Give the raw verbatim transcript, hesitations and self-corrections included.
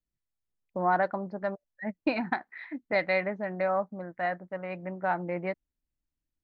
तुम्हारा कम से कम यार सैटरडे संडे ऑफ मिलता है तो चलो एक दिन काम दे दिया।